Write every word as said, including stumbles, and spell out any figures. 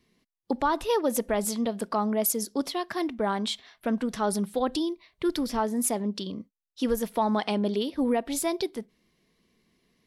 Upadhyay was the president of the Congress's Uttarakhand branch from two thousand fourteen to two thousand seventeen. He was a former M L A who represented the